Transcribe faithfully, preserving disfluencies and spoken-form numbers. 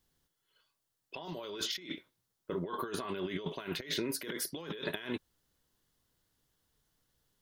Palm oil is cheap, but workers on illegal plantations get exploited and